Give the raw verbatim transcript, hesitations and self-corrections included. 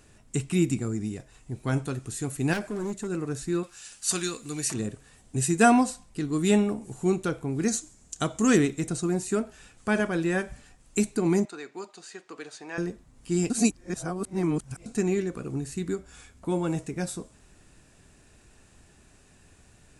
es crítica hoy día en cuanto a la disposición final, como he dicho, de los residuos sólidos domiciliarios. Necesitamos que el gobierno, junto al Congreso, apruebe esta subvención para paliar este aumento de costos, ¿cierto?, operacionales que es sostenible para el municipio, como en este caso